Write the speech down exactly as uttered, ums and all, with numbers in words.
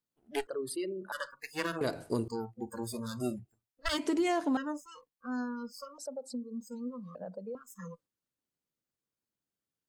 diterusin, ada kepikiran nggak untuk diterusin lagi? Nah itu dia kemarin sih uh, saya sempat singgung-singgung ya, kata dia saya